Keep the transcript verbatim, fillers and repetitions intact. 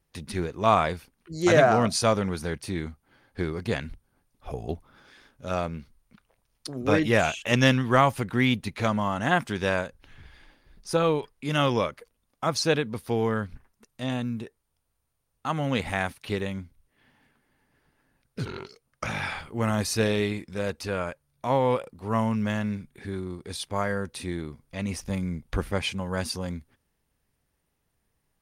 to do it live. Yeah. I think Lauren Southern was there too, who again, whole. Um, Which... But yeah, and then Ralph agreed to come on after that. So, you know, look, I've said it before, and I'm only half kidding when I say that uh, all grown men who aspire to anything professional wrestling